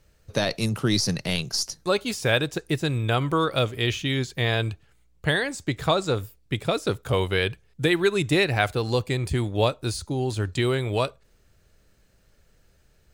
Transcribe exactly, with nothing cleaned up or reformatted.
that increase in angst. Like you said, it's it's a number of issues, and parents, because of because of COVID, they really did have to look into what the schools are doing, what